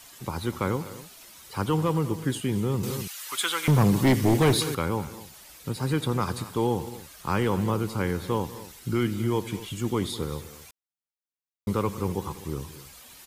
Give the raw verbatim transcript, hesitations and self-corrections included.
맞을까요? 자존감을 높일 수 있는 구체적인 방법이 뭐가 있을까요? 사실 저는 아직도 아이 엄마들 사이에서 늘 이유 없이 기죽어 있어요. 정답으로 그런 것 같고요.